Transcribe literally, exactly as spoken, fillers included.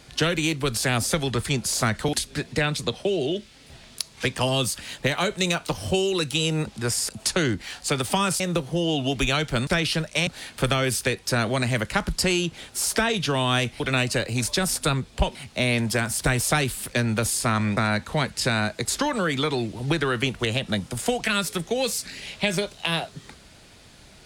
Jodie Edwards, our civil defence uh, called down to the hall because they're opening up the hall again this too. So the fire and the hall will be open. Station and for those that uh, want to have a cup of tea, stay dry. Coordinator, he's just um, popped and uh, stay safe in this um, uh, quite uh, extraordinary little weather event we're happening. The forecast, of course, has it... Uh,